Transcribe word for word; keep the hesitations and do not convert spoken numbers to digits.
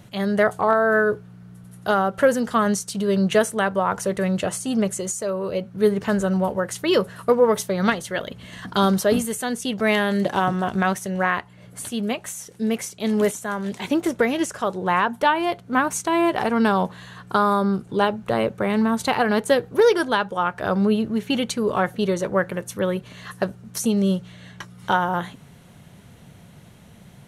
And there are uh, pros and cons to doing just lab blocks or doing just seed mixes, so it really depends on what works for you, or what works for your mice, really. Um, so I use the Sunseed brand um, mouse and rat seed mix, mixed in with some, I think this brand is called Lab Diet Mouse Diet, I don't know, um, Lab Diet brand mouse diet, I don't know, it's a really good lab block. Um, we, we feed it to our feeders at work, and it's really, I've seen the, uh,